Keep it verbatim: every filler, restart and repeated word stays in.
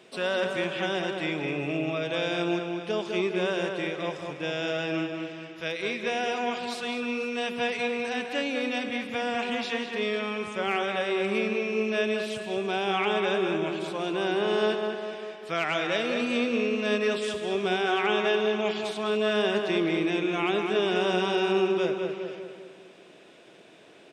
سافحات ولا متخذات أخدان فإذا أحصن فإن أتين بفاحشة فعليهن نصف ما على المحصنات فعليهن نصف ما على المحصنات من العذاب